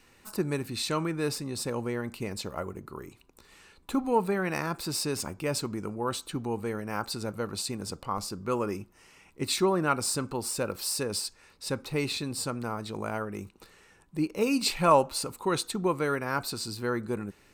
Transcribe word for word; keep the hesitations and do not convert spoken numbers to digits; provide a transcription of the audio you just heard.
I have to admit, if you show me this and you say ovarian cancer, I would agree. Tubal ovarian abscesses, I guess, would be the worst tubal ovarian abscess I've ever seen as a possibility. It's surely not a simple set of cysts, septation, some nodularity. The age helps. Of course, tubal ovarian abscess is very good.